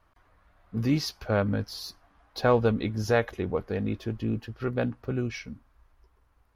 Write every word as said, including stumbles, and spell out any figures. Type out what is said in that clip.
These permits tell them exactly what they need to do to prevent pollution.